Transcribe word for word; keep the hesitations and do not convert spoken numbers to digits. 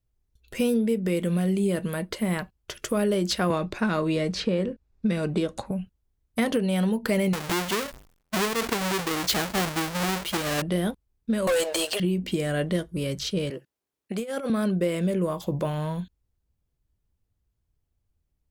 Piny bebedo maliet matek tutwalle i cawa apar wiye acel me odiko. Ento niang mukene-ni ducu dwaro piny bebedo cakre i digri pyera adek me o i digri pyera adek wiye acel. Lyero man ber me lwoko bongo.